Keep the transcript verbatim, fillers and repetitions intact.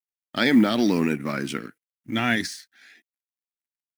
I am not a loan advisor. Nice.